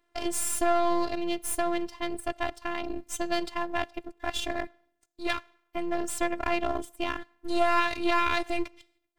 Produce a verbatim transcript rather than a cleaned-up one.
is so, I mean, it's so intense at that time. So then to have that type of pressure, yeah, and those sort of idols, yeah. Yeah, yeah, I think